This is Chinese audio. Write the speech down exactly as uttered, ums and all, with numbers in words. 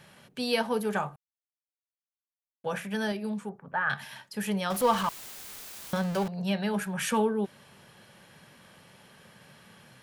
毕业后就找博士真的用处不大，就是你要做好，嗯，你都你也没有什么收入。